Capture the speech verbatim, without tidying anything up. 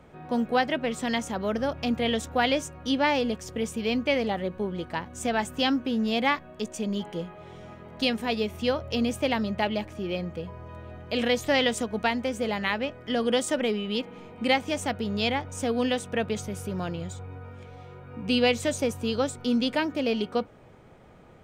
con cuatro personas a bordo, entre los cuales iba el expresidente de la República, Sebastián Piñera Echenique, quien falleció en este lamentable accidente. El resto de los ocupantes de la nave logró sobrevivir gracias a Piñera, según los propios testimonios. Diversos testigos indican que el helicóptero